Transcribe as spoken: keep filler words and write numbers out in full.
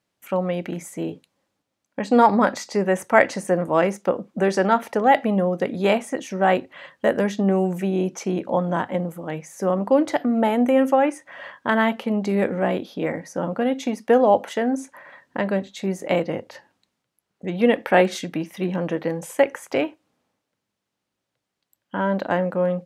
from A B C. There's not much to this purchase invoice, but there's enough to let me know that yes, it's right that there's no V A T on that invoice. So I'm going to amend the invoice and I can do it right here. So I'm going to choose Bill Options. I'm going to choose Edit. The unit price should be three hundred and sixty. And I'm going